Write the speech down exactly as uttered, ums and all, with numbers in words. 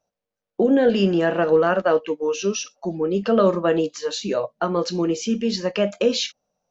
Una línia regular d'autobusos comunica la urbanització amb els municipis d'aquest eix.